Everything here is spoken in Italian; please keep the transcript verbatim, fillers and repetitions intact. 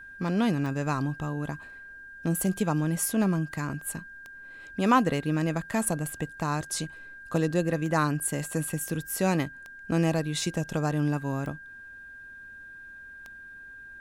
Ma noi non avevamo paura, non sentivamo nessuna mancanza. Mia madre rimaneva a casa ad aspettarci, con le due gravidanze e senza istruzione non era riuscita a trovare un lavoro.